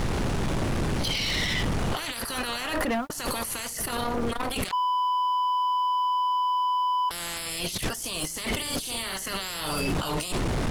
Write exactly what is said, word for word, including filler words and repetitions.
Olha, quando eu era criança, eu confesso que eu não ligava. Mas, tipo assim, sempre tinha, sei lá, alguém